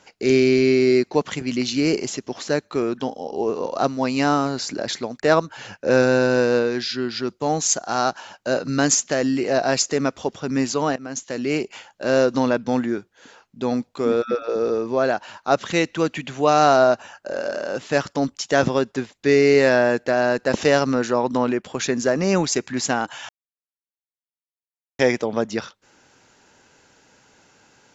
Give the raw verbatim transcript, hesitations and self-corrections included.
et quoi privilégier. Et c'est pour ça que dans, à moyen slash long terme, euh, je, je pense à euh, m'installer, à acheter ma propre maison et m'installer euh, dans la banlieue. Donc euh, voilà. Après, toi, tu te vois euh, faire ton petit havre de paix, euh, ta, ta ferme, genre dans les prochaines années, ou c'est plus un, on va dire.